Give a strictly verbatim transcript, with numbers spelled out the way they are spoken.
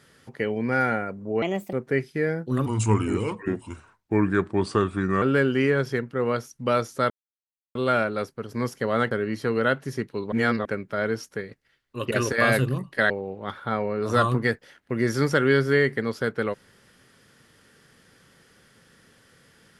que una buena estrategia, ¿Una mensualidad? porque, Ok. porque pues al final del día siempre vas, va a estar la- las personas que van a servicio gratis y pues van a intentar este, Lo que ya lo sea, pase, c- ¿no? crack o, ajá, o, o sea, Ajá. porque, porque si es un servicio así de que no sé, te lo